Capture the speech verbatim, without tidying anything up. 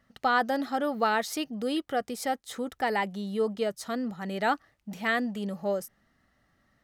उत्पादनहरू वार्षिक दुई प्रतिशत छुटका लागि योग्य छन् भनेर ध्यान दिनुहोस्।